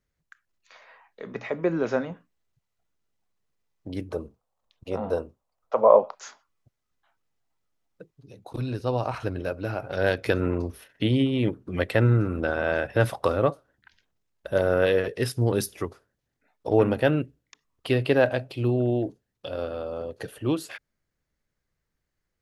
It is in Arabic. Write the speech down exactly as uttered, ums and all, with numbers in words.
بتحب اللازانيا؟ جدا مم. جدا. طبقات. كل طبقة أحلى من اللي قبلها. آه كان في مكان آه هنا في القاهرة، آه اسمه استرو. هو مم. المكان كده كده أكله آه كفلوس